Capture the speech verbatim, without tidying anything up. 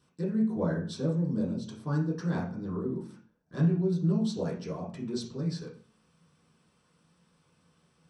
It required several minutes to find the trap in the roof, and it was no slight job to displace it.